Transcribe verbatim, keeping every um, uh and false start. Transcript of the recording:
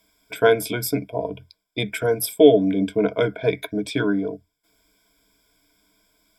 translucent pod, it transformed into an opaque material.